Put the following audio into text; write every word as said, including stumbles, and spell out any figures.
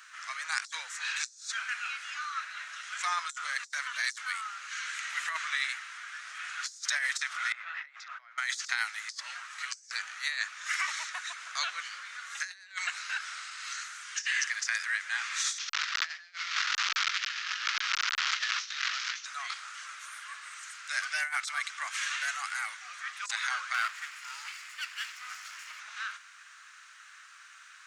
I mean, that's awful. Farmers work seven days a week. We're probably stereotypically hated by most townies. Uh, yeah, I wouldn't. Um, he's going to take the rip now. Um, yeah, they're not. They're, they're out to make a profit. They're not out to help out.